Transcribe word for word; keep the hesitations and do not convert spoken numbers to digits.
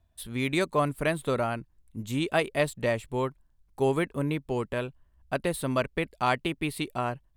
video conference ਦੌਰਾਨ ਜੀ I S dashboard, Covid ਉੱਨੀ ਪੋਰਟਲ ਅਤੇ ਸਮਰਪਿਤ R T P C R